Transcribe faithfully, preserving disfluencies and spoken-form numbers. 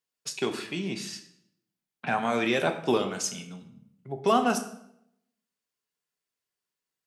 As que eu fiz, a maioria era plana, assim, não tipo, planas